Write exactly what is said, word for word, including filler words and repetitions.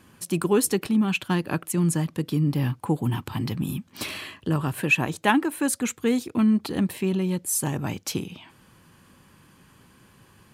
Die größte Klimastreikaktion seit Beginn der Corona-Pandemie. Laura Fischer, ich danke fürs Gespräch und empfehle jetzt Salbei-Tee.